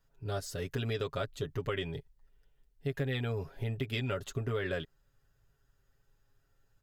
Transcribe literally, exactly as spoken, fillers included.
నా సైకిల్ మీదొక చెట్టు పడింది, ఇక నేను ఇంటికి నడుచుకుంటూ వెళ్ళాలి.